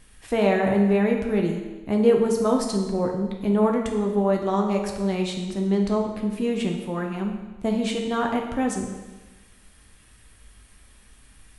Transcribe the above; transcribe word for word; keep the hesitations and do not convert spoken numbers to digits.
fair and very pretty, and it was most important, in order to avoid long explanations and mental confusion for him, that he should not at present